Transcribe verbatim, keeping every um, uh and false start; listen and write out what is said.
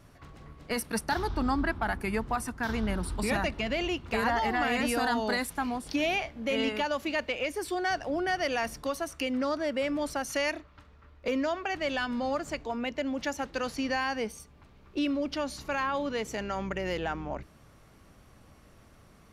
es prestarme tu nombre para que yo pueda sacar dineros. O fíjate, sea, qué delicado, era, era Mario. Eso, eran préstamos. Qué delicado. Eh, Fíjate, esa es una, una de las cosas que no debemos hacer. En nombre del amor se cometen muchas atrocidades y muchos fraudes en nombre del amor.